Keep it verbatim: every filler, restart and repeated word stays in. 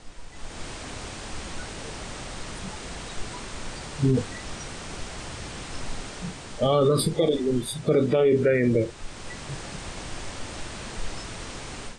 اه ده سكر، السكر الدايت باين ده.